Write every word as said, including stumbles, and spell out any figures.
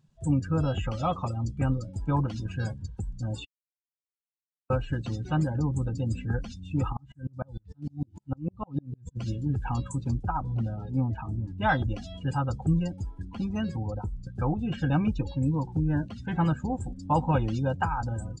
动车的首要考量标准标准就是，呃，车是指三点六度的电池，续航是六百五十公里，能够应付自己日常出行大部分的应用场景。第二一点是它的空间，空间足够大，轴距是两米九，乘坐空间非常的舒服，包括有一个大的